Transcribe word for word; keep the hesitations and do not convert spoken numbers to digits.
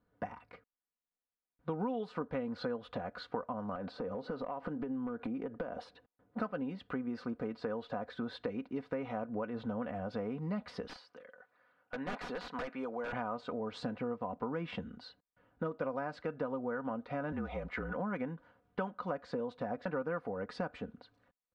back. The rules for paying sales tax for online sales has often been murky at best. Companies previously paid sales tax to a state if they had what is known as a nexus there. A nexus might be a warehouse or center of operations. Note that Alaska, Delaware, Montana, New Hampshire, and Oregon don't collect sales tax and are therefore exceptions.